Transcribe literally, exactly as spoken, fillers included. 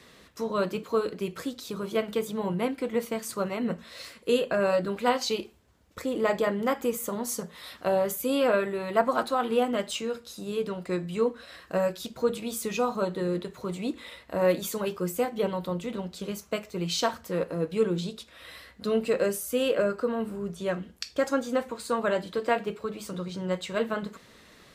pour euh, des, des prix qui reviennent quasiment au même que de le faire soi-même. Et euh, donc là j'ai pris la gamme Natessence, euh, c'est euh, le laboratoire Léa Nature qui est donc euh, bio, euh, qui produit ce genre de, de produits. Euh, ils sont éco-certes bien entendu, donc qui respectent les chartes euh, biologiques. Donc euh, c'est, euh, comment vous dire, quatre-vingt-dix-neuf pour cent voilà, du total des produits sont d'origine naturelle, vingt-deux pour cent